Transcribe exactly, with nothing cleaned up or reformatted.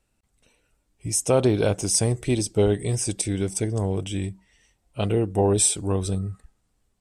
He studied at the Saint Petersburg Institute of Technology under Boris Rosing.